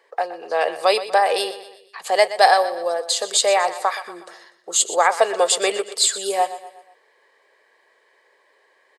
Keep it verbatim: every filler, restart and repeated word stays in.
الفايب بقى ايه، حفلات بقى وتشربي شاي على الفحم وعارفه المارشميلو بتشويها.